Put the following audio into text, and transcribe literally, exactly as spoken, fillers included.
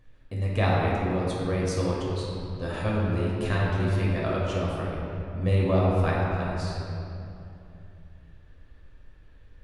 In the gallery towards great soldiers, the homely, kindly figure of Joffrey may well find a place.